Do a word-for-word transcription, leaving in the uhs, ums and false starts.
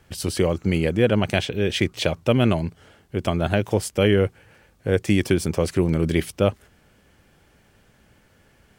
socialt medier där man kanske chitchattar med någon. Utan den här kostar ju tiotusentals kronor att drifta.